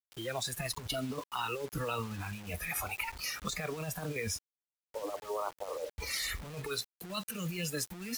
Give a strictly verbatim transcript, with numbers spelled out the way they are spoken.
que ya nos está escuchando al otro lado de la línea telefónica. Óscar, buenas tardes. Hola, muy buenas tardes. Bueno, pues cuatro días después